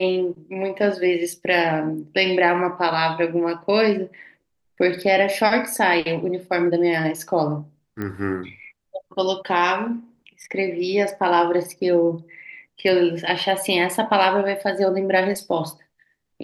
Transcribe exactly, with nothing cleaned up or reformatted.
em- muitas vezes para lembrar uma palavra, alguma coisa, porque era short saia o uniforme da minha escola. Uhum. Colocava, escrevia as palavras que eu, que eu achasse assim, essa palavra vai fazer eu lembrar a resposta.